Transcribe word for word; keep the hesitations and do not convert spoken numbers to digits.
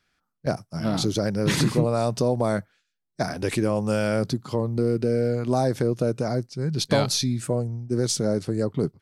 Ja, nou ja, ja. Zo zijn er natuurlijk wel een aantal. Maar ja, dat je dan uh, natuurlijk gewoon de, de live de hele tijd uit... de stantie ja. van de wedstrijd van jouw club.